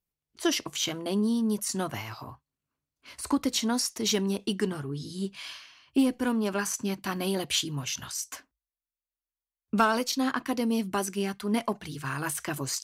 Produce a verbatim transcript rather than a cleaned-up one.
Což ovšem není nic nového. Skutečnost, že mě ignorují, je pro mě vlastně ta nejlepší možnost. Válečná akademie v Basgiatu neoplývá laskavostí.